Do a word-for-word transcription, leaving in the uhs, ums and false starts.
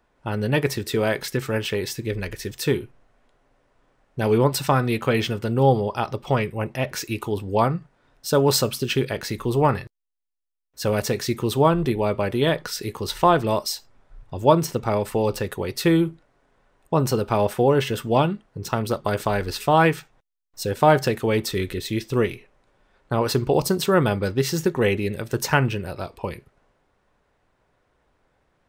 and the negative two x differentiates to give negative two. Now we want to find the equation of the normal at the point when x equals one, so we'll substitute x equals one in. So at x equals one, dy by dx equals five lots of one to the power four take away two. one to the power four is just one, and times that by five is five, so five take away two gives you three. Now it's important to remember this is the gradient of the tangent at that point.